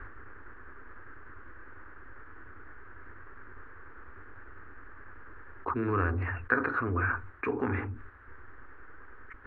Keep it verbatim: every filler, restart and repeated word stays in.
국물 아니야. 딱딱한 거야. 조그매.